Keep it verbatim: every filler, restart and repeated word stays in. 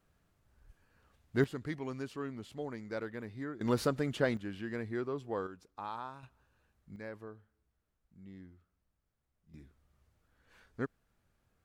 There's some people in this room this morning that are going to hear, unless something changes, you're going to hear those words, I never knew you.